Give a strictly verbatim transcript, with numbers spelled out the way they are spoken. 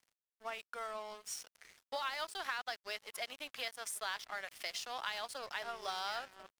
white girls. Well, I also have, like, with, it's anything P S L slash artificial. I also, I oh, love yeah.